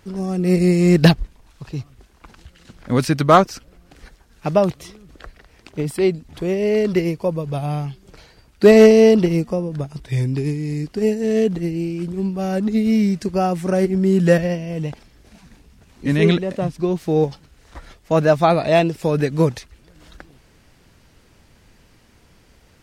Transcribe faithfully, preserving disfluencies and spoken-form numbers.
Okay. And what's it about? About? They said, Twende kwa baba, twende kwa baba, twende, twende, nyumbani tukafurahi milele. In English, let us go for for the Father and for the God.